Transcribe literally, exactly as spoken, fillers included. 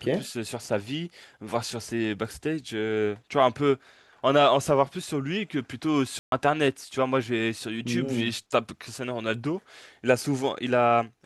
peu Okay. plus euh, sur sa vie, voir sur ses backstage, euh, tu vois, un peu en, a, en savoir plus sur lui que plutôt sur Internet. Tu vois, moi, je vais sur YouTube, je, Hmm. je tape Cristiano Ronaldo. Il a souvent, il a,